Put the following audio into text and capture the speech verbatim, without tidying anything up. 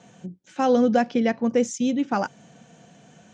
falando daquele acontecido e fala